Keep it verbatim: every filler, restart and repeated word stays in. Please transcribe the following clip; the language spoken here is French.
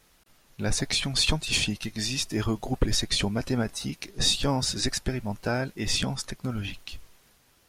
La section scientifique existe et regroupe les sections mathématiques, sciences expérimentales et sciences technologiques.